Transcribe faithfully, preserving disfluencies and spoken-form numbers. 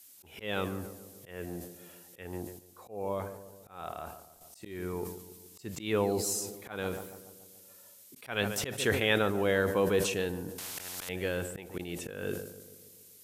him and and Core uh, to to deals kind of kind of tips your hand on where Bobic and Manga think we need to